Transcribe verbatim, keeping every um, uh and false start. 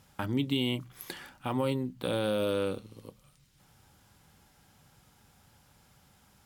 فهمیدیم. اما این